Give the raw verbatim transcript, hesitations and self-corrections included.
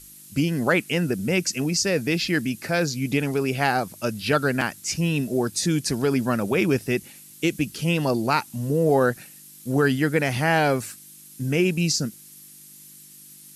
being right in the mix. And we said this year, because you didn't really have a juggernaut team or two to really run away with it, it became a lot more where you're going to have maybe some